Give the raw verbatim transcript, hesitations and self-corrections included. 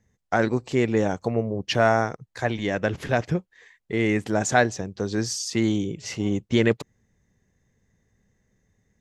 algo que le da como mucha calidad al plato es la salsa. Entonces, si, si tiene